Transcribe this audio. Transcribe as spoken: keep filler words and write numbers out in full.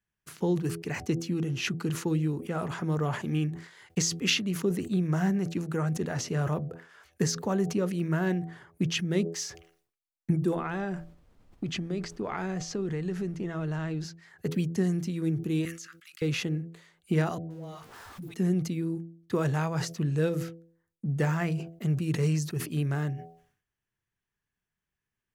filled with gratitude and shukr for you, Ya Arhamar Rahimeen, especially for the iman that you've granted us, Ya Rabb. This quality of iman which makes dua, which makes dua so relevant in our lives that we turn to you in prayer and supplication. Ya Allah, we turn to you to allow us to live, die, and be raised with iman.